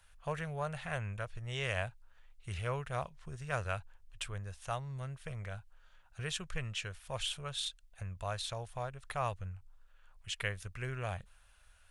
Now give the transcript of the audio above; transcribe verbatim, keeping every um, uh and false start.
Holding one hand up in the air, he held up with the other, between the thumb and finger, a little pinch of phosphorus and bisulfide of carbon, which gave the blue light.